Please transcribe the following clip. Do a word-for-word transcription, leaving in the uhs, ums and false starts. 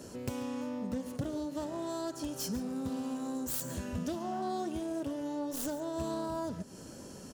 by wprowadzić nas do Jeruzalem.